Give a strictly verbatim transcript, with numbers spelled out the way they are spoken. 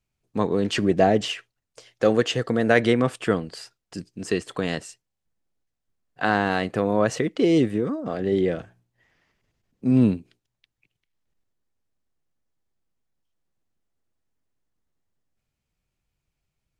uma antiguidade. Então eu vou te recomendar Game of Thrones. Tu- Não sei se tu conhece. Ah, então eu acertei, viu? Olha aí, ó. Hum,